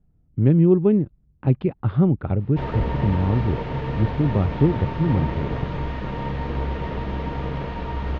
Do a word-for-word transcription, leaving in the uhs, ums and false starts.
مےٚ میوٗل وۅنۍ اکہِ اہم کارٕبٲرۍ خرچُک معاوضہٕ یُس مےٚ باسٮ۪وو گژھِ نہٕ منظوٗر۔